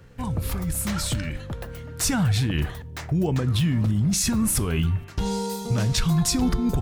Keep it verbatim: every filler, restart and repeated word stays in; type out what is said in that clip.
放飞思绪，假日我们与您相随。南昌交通广